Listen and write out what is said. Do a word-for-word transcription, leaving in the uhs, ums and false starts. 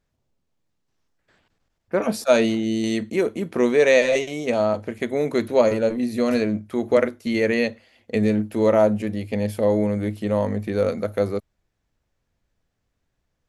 Però sai, io, io proverei a, perché comunque tu hai la visione del tuo quartiere e del tuo raggio di, che ne so, uno o due chilometri da, da casa.